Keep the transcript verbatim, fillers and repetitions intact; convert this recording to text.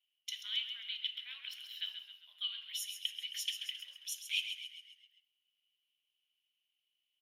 Devine remained proud of the film, although it received a mixed critical reception.